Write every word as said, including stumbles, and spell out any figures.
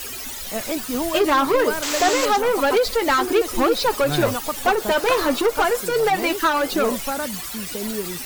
રાહુલ, તમે હવે વરિષ્ઠ નાગરિક હોઈ શકો છો, પણ તમે હજુ પણ સુંદર દેખાઓ છો.